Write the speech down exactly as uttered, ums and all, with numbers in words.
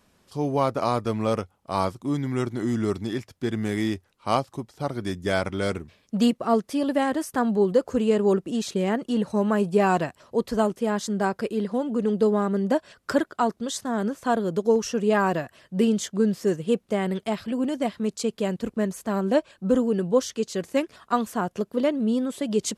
Howwada adamlar azık önümlerini öýlerini iltip bermegi has köp sargy edýärler. Dip altı ýyl bäri İstanbulda kuryer bolup işleýän İlhom Aýdýary. otuz alty ýaşyndaky İlhom günüň dowamında kırk altmış sany sargydy gowşurýar. Dynç günsiz hepdäniň ähli güni zähmet çekýän Türkmenistanly bir güni boş geçirseň aňsatlyk bilen minusa geçip